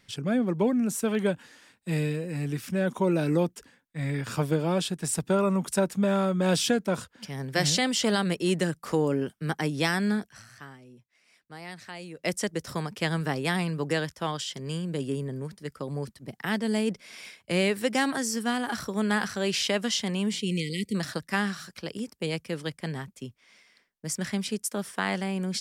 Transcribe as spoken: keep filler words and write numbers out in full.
של מים, אבל בואו ננסה רגע לפני הכל לעלות חברה שתספר לנו קצת מה, מהשטח. כן, והשם שלה מעיד הכל, מעיין חי. מעיין חי יועצת בתחום הכרם והיין, בוגרת תואר שני בייננות וקורמות באדלייד, וגם עזבה לאחרונה אחרי שבע שנים שהיא ניהלה את המחלקה החקלאית ביקב רקנטי. ושמחים שהצטרפה אלינו,